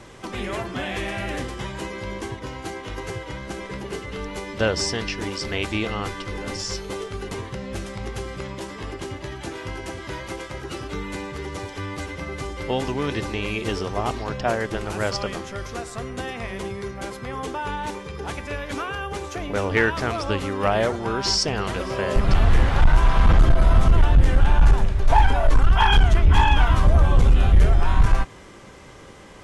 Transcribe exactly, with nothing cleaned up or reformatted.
The centuries may be on to us. Old Wounded Knee is a lot more tired than the rest of them. Well, here comes the Uriah Worse sound effect.